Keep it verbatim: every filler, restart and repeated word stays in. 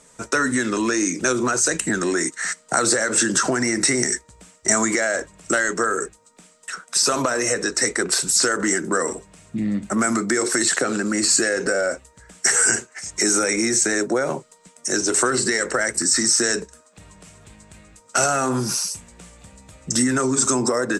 third year in the league. That was my second year in the league. I was averaging twenty and ten, and we got Larry Bird. Somebody had to take a subservient role. Mm. I remember Bill Fish coming to me and said, uh, it's like, he said, well, it's the first day of practice. He said, um, do you know who's going to guard the